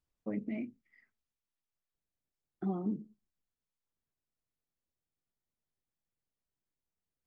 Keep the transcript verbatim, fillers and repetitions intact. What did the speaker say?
With me. Um,